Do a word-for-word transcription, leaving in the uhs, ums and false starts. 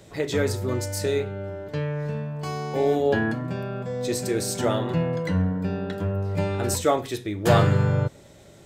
arpeggios if you wanted to, or just do a strum, and the strum could just be one,